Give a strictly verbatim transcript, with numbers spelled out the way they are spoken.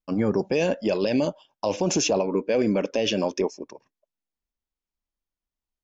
la Unió Europea i el lema "El Fons Social Europeu inverteix en el teu futur".